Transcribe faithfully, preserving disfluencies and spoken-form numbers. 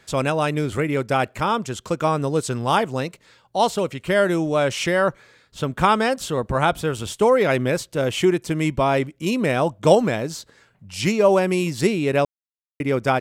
It's on L I News Radio dot com. Just click on the Listen Live link. Also, if you care to uh, share some comments or perhaps there's a story I missed, uh, shoot it to me by email, Gomez, G O M E Z, at L I News Radio dot com.